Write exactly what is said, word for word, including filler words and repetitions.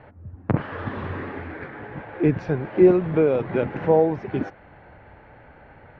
It's an ill bird that folds its